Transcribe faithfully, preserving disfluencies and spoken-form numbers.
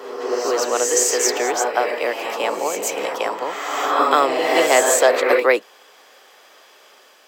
who is one of the sisters of Erica Campbell and Tina Campbell. Um, we had such a great